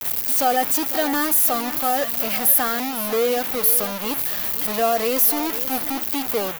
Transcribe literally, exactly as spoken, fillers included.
चलचित्रमा शङ्कर एहसान लोयको सङ्गीत र रेसु पुकुटीको